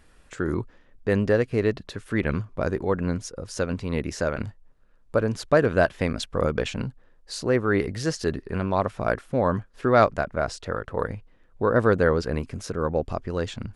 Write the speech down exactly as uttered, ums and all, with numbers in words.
true, been dedicated to freedom by the Ordinance of seventeen eighty-seven. But in spite of that famous prohibition, slavery existed in a modified form throughout that vast territory, wherever there was any considerable population.